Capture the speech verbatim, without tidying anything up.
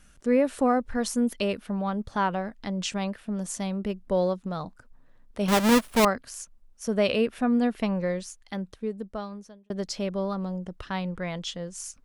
Three or four persons ate from one platter and drank from the same big bowl of milk. They had no forks, so they ate from their fingers and threw the bones under the table among the pine branches.